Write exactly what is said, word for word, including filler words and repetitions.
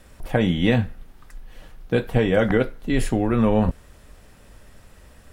Teie. Det teier godt i solen nå.